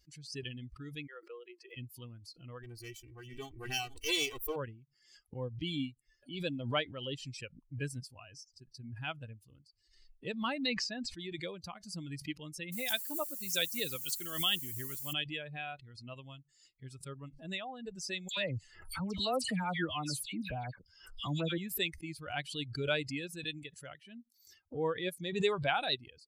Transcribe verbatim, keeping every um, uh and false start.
interested in improving your ability to influence an organization where you don't have A, authority, or B, even the right relationship business-wise to, to have that influence, it might make sense for you to go and talk to some of these people and say, hey, I've come up with these ideas. I'm just going to remind you, here was one idea I had, here's another one, here's a third one, and they all ended the same way. I would love to have your honest feedback on whether you think these were actually good ideas that didn't get traction, or if maybe they were bad ideas.